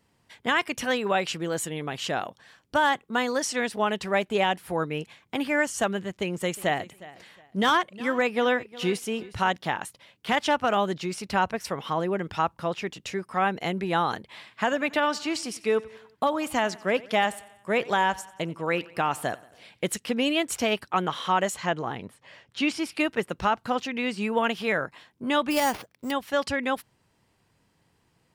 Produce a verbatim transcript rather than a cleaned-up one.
Now, I could tell you why you should be listening to my show, but my listeners wanted to write the ad for me, and here are some of the things they said. Not your regular juicy podcast. Catch up on all the juicy topics from Hollywood and pop culture to true crime and beyond. Heather McDonald's Juicy Scoop always has great guests, great laughs, and great gossip. It's a comedian's take on the hottest headlines. Juicy Scoop is the pop culture news you want to hear. No B S, no filter, no...